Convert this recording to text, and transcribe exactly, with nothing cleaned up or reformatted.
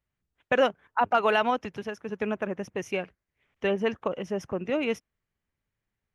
Perdón, apagó la moto y tú sabes que eso tiene una tarjeta especial. Entonces él co- se escondió y es,